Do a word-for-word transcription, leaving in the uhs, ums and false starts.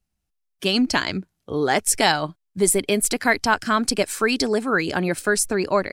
Game time. Let's go. Visit instacart dot com to get free delivery on your first three orders